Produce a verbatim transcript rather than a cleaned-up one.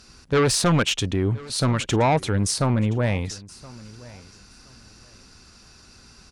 There was so much to do, so much to alter in so many ways.